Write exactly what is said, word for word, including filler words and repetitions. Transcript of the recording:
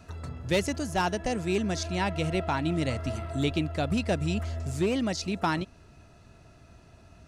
वैसे तो ज्यादातर व्हेल मछलियां गहरे पानी में रहती हैं, लेकिन कभी कभी व्हेल मछली पानी